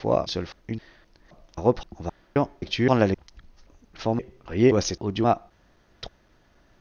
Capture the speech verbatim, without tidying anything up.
fois seule une reprendre on va lecture prendre la lecture former rayer c'est audio